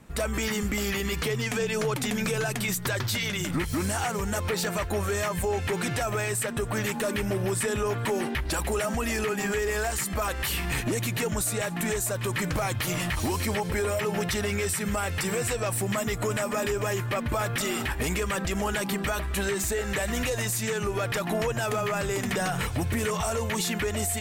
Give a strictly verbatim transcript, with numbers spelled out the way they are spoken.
Tambili mbili ni Kenny very hot ningela kistachiri Luna alona pressure fa kuvea voko Kitawesa tukwilikangi mubuze loko Chakula mulilo livelela spark Yekike musi atuyesa tukipaki Woki wupilo alubuchilinge simati Vese vafumani kona vale vaipapati Inge madimona ki back to the sender Ninge lisielu watakuwona vavalenda Wupilo alubushimbe nisi